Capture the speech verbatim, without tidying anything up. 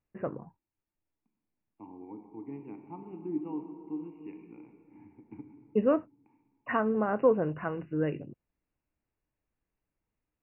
什么？哦，我我跟你讲，他们的绿豆都是咸的。你说汤吗？做成汤之类的吗？